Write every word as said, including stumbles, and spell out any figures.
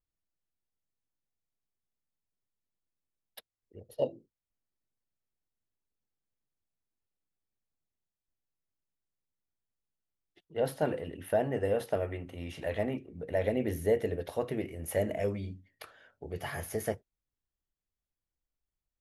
طب يا اسطى ال- الفن ده يا اسطى ما بينتهيش. الاغاني الاغاني بالذات اللي بتخاطب الانسان قوي وبتحسسك.